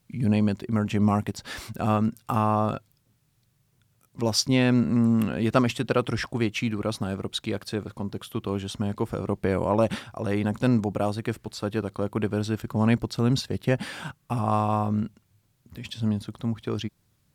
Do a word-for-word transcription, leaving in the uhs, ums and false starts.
you name it, emerging markets. Um, a vlastně je tam ještě teda trošku větší důraz na evropské akcie v kontextu toho, že jsme jako v Evropě, jo, ale, ale jinak ten obrázek je v podstatě takhle jako diverzifikovaný po celém světě. A ještě jsem něco k tomu chtěl říct.